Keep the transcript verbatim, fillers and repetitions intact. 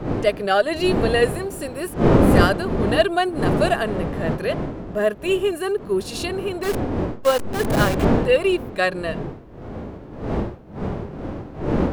Technology ملٲزم سٕندس زیادٕ ہنرمند نفر اننہٕ خٲطرٕ بھرتی ہنزن کوششن ہٕنٛدس پرتس آیہ تعریف کرنہٕ۔